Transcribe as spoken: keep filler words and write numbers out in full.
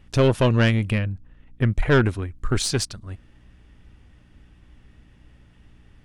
Telephone rang again, imperatively, persistently.